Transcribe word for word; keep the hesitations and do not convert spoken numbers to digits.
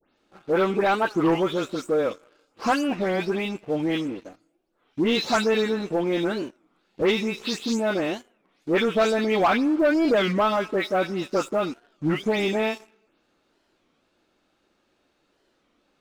여러분들이 아마 들어보셨을 거예요. 산헤드린 공회입니다. 이 산헤드린 공회는 에이디 칠십 년에 예루살렘이 완전히 멸망할 때까지 있었던 유태인의